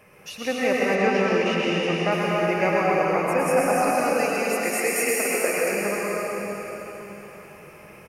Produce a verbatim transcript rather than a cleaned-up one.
Швырные обнадеживающие результаты переговорного процесса, особенно на июльской сессии подготовительного